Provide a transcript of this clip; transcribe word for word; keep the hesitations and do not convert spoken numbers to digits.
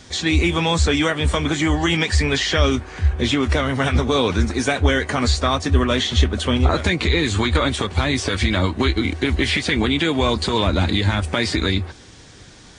Actually, even more so, you were having fun because you were remixing the show as you were going around the world. Is that where it kind of started, the relationship between you? I think it is. We got into a pace of, you know, we, if you think, when you do a world tour like that, you have basically